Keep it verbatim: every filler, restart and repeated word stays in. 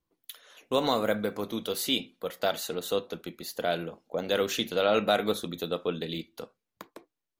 L'uomo avrebbe potuto, sì, portarselo sotto il pipistrello, quando era uscito dall'albergo subito dopo il delitto.